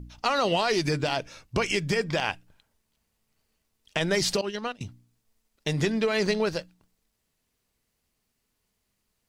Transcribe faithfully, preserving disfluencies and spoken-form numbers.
I don't know why you did that, but you did that. And they stole your money and didn't do anything with it.